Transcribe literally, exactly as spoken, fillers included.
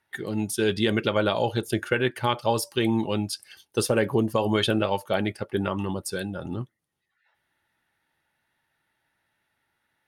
und äh, die ja mittlerweile auch jetzt eine Credit Card rausbringen und das war der Grund, warum ihr euch dann darauf geeinigt habt, den Namen nochmal zu ändern, ne?